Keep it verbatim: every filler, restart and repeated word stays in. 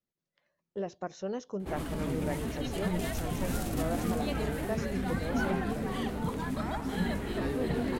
Les persones contacten amb l'organització mitjançant trucades telefòniques i correus electrònics.